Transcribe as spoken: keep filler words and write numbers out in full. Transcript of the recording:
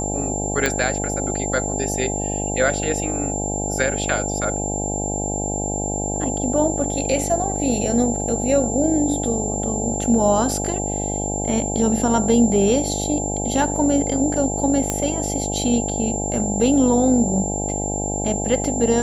com curiosidade pra saber o que vai acontecer. Eu achei, assim, zero chato, sabe? Ai, que bom, porque esse eu não vi. Eu, não, eu vi alguns do, do último Oscar, é, já ouvi falar bem deste. Já come, um que eu comecei a assistir, que é bem longo, é preto e branco.